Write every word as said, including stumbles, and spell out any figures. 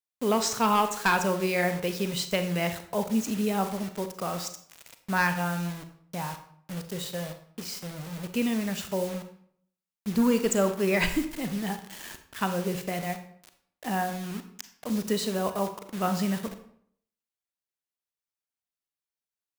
last gehad. Gaat alweer een beetje in mijn stem weg. Ook niet ideaal voor een podcast. Maar um, ja, ondertussen is uh, de kinderen weer naar school. Doe ik het ook weer. en uh, gaan we weer verder. Um, ondertussen wel ook waanzinnig